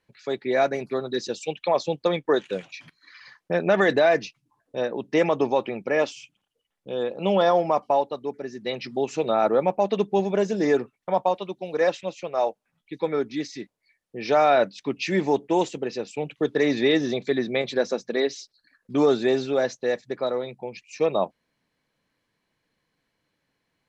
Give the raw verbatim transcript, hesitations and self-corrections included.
que foi criada em torno desse assunto, que é um assunto tão importante. Na verdade, o tema do voto impresso não é uma pauta do presidente Bolsonaro, é uma pauta do povo brasileiro, é uma pauta do Congresso Nacional, que, como eu disse, já discutiu e votou sobre esse assunto por três vezes. Infelizmente, dessas três, duas vezes o S T F declarou inconstitucional.